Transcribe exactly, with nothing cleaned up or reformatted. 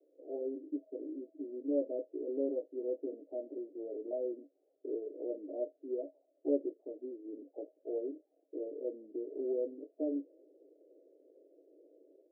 or in history, we know that a lot of European countries were relying uh, on Russia for the provision of oil, uh, and uh, when some